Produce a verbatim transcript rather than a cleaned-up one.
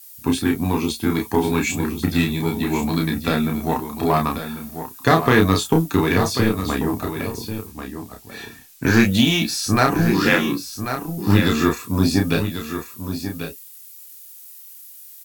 после множественных полуночных бдений над его монументальным ворк-планом, капая на стол, ковырялся в моем аквариуме. «Жди снаружи!» Выдержав назидать.